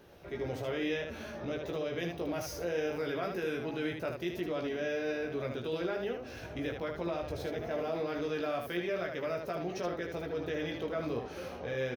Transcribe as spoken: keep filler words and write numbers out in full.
Que como sabéis es nuestro evento más eh, relevante desde el punto de vista artístico a nivel durante todo el año, y después con las actuaciones que habrá a lo largo de la feria, en la que van a estar muchas orquestas de Puente Genil tocando eh,